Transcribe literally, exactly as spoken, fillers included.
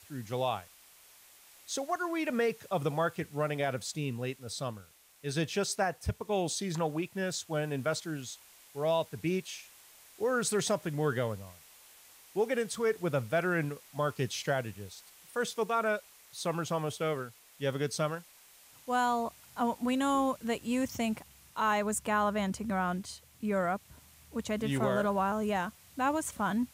through July. So what are we to make of the market running out of steam late in the summer? Is it just that typical seasonal weakness when investors were all at the beach? Or is there something more going on? We'll get into it with a veteran market strategist. First, Vildana, summer's almost over. You have a good summer? Well, uh, we know that you think I was gallivanting around Europe, which I did you for were. a little while. Yeah, that was fun.